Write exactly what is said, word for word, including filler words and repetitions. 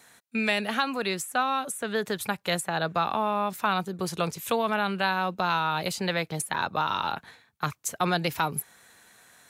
Men han bor i U S A, så vi typ snackade så här och bara, åh fan att vi bor så långt ifrån varandra, och bara, jag kände verkligen så här bara att ja men det fanns